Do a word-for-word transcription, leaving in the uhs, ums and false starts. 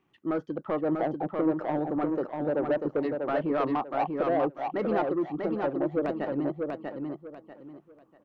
most of the programs, most of the programs, all of the ones that, that are represented right here on right here on maybe not the maybe not the We'll hear about that in a minute. Hear about that in a minute.